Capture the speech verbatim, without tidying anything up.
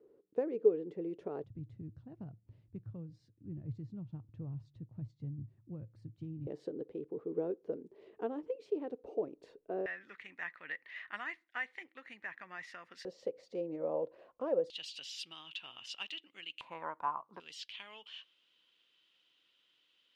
very good until you try to be too clever, because, you know, it is not up to us to question works of genius and the people who wrote them. And I think she had a point. Uh, looking back on it. And I, I think looking back on myself as a sixteen-year-old, I was just a smart ass. I didn't really care about Lewis Carroll.